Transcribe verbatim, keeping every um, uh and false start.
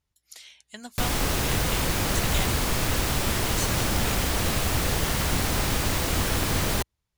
In the following video, once again,